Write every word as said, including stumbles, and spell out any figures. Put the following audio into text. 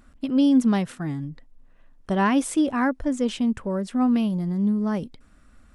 It means, my friend, that I see our position towards Romaine in a new light.